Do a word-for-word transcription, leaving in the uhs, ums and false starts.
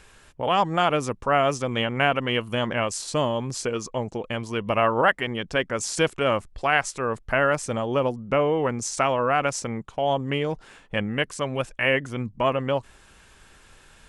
"Well, I'm not as apprised in the anatomy of them as some," says Uncle Emsley, "but I reckon you take a sifter of plaster of Paris and a little dough and saleratus and cornmeal and mix 'em with eggs and buttermilk."